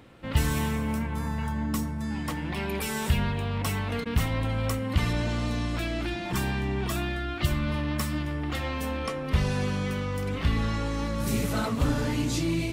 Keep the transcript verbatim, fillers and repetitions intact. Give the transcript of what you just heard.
Viva Mãe de